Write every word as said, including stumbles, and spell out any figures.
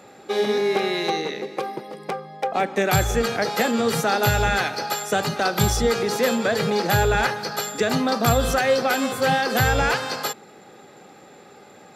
अठराशे अठ्ठ्याण्णव सालाला सत्तावीसशे डिसेंबर निघाला, जन्म भाऊसाहेबांचा झाला।